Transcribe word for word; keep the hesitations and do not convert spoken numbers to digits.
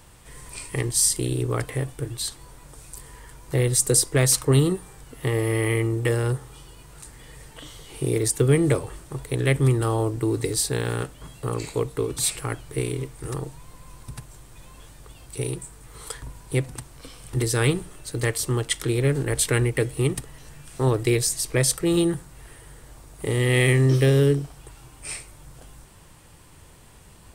and see what happens. There is the splash screen, and uh, here is the window. Okay, let me now do this. uh, I'll go to start page now. Okay, yep, design, so that's much clearer. Let's run it again. Oh, there's the splash screen, and uh,